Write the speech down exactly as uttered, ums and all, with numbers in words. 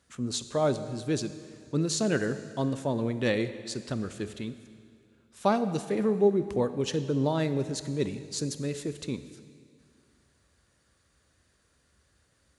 from the surprise of his visit when the senator, on the following day, September fifteenth, filed the favorable report which had been lying with his committee since May fifteenth.